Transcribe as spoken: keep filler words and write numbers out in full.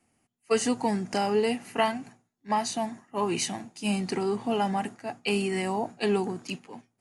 Fue su contable Frank Mason Robinson quien introdujo la marca e ideó el logotipo.